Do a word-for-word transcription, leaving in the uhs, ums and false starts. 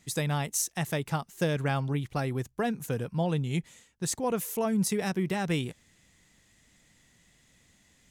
Tuesday night's F A Cup third round replay with Brentford at Molineux, the squad have flown to Abu Dhabi